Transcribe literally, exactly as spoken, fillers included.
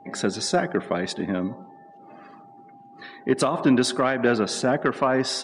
as a sacrifice to him. It's often described as a sacrifice